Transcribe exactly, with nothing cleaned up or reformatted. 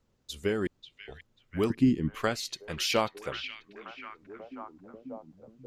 very Wilkie impressed and shocked them.